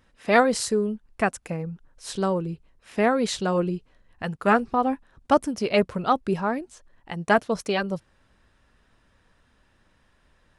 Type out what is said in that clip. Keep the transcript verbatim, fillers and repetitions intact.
Very soon Cat came, slowly, very slowly, and Grandmother buttoned the apron up behind, and that was the end of